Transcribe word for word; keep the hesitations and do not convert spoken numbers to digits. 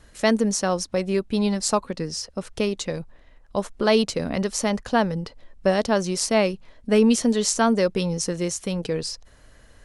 defend themselves by the opinion of Socrates, of Cato, of Plato, and of Saint Clement, but, as you say, they misunderstand the opinions of these thinkers.